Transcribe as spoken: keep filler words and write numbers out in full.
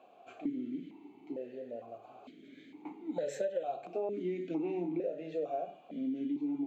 ये मैं सर तो ये करें अभी जो है मैं भी जो